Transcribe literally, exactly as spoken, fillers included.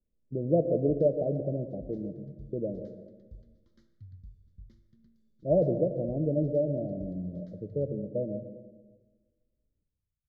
بالظبط اديله كده ساعات بثمان ساعتين كده يعني. اه بالظبط انا عندي ناس دايما اساسيه في المكان.